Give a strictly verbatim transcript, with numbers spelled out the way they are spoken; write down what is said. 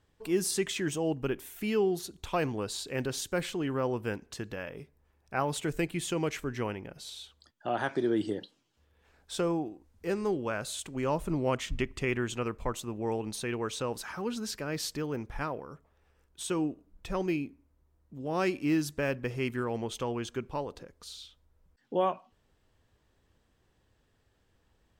is six years old, but it feels timeless and especially relevant today. Alistair, thank you so much for joining us. Uh, happy to be here. So, in the West, we often watch dictators in other parts of the world and say to ourselves, how is this guy still in power? So, tell me, why is bad behavior almost always good politics? Well,